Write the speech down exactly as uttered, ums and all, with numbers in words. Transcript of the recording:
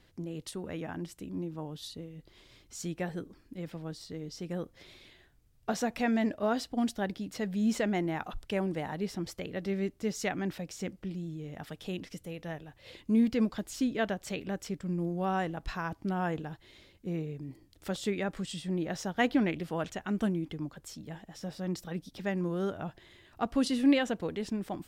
NATO er hjørnestenen i vores øh, sikkerhed, øh, for vores øh, sikkerhed. Og så kan man også bruge en strategi til at vise, at man er opgaven værdig som stat, og det, det ser man for eksempel i øh, afrikanske stater, eller nye demokratier, der taler til donorer eller partnere, eller øh, forsøger at positionere sig regionalt i forhold til andre nye demokratier. Altså så en strategi kan være en måde at, at positionere sig på. Det er sådan en form